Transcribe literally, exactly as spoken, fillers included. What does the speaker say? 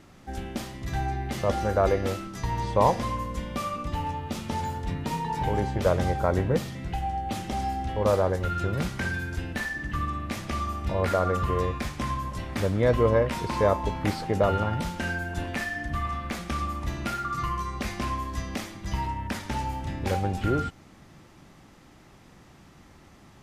साथ में डालेंगे सौंफ, थोड़ी सी डालेंगे काली मिर्च, थोड़ा डालेंगे क्यूमिन और डालेंगे धनिया जो है इसे आपको पीस के डालना है। Lemon juice,